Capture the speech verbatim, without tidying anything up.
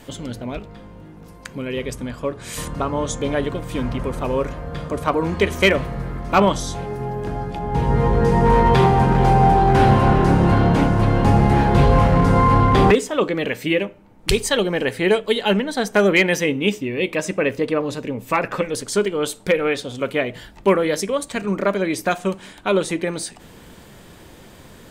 Eso no está mal. Molaría que esté mejor. Vamos, venga, yo confío en ti, por favor. Por favor, un tercero. ¡Vamos! ¿Veis a lo que me refiero? ¿Veis a lo que me refiero? Oye, al menos ha estado bien ese inicio, ¿eh? Casi parecía que íbamos a triunfar con los exóticos, pero eso es lo que hay por hoy. Así que vamos a echarle un rápido vistazo a los ítems